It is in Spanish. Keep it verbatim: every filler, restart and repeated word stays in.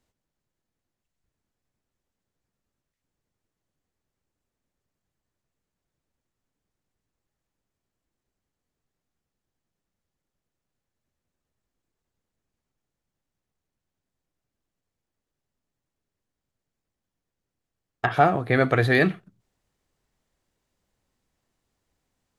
Ajá, ok, me parece bien.